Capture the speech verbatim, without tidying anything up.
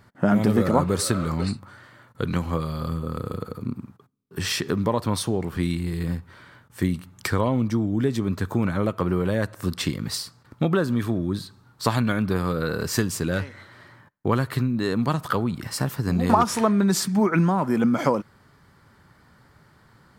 فهمت الفكرة؟ برسل لهم انه مباراة منصور في في كراون جول يجب ان تكون على لقب الولايات ضد شيمس، مو بلازم يفوز، صح انه عنده سلسلة ولكن مباراة قوية. سالفة انه اصلا من الاسبوع الماضي لما حول